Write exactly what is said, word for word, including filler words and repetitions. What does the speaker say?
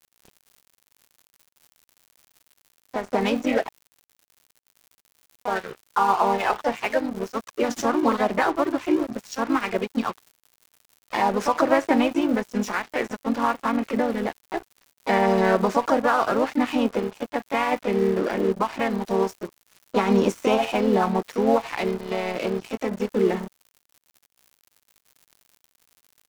فالسنة دي بقى اه اه هي اكتر حاجه انبسطت فيها شرم، والغردقه برضو حلوه بس شرم عجبتني اكتر. آه بفكر بقى السنه دي، بس مش عارفه اذا كنت هعرف اعمل كده ولا لا. آه بفكر بقى اروح ناحيه الحته بتاعه البحر المتوسط، يعني الساحل، مطروح، الحتت دي كلها.